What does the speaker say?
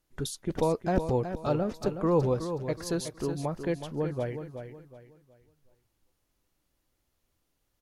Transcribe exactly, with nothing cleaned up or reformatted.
to Schiphol Airport allows the growers access to markets worldwide.